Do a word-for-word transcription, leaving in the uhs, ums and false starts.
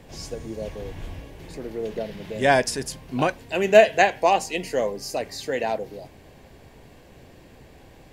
that we've ever sort of really done in the game. Yeah, it's it's much. I mean that that boss intro is like straight out of the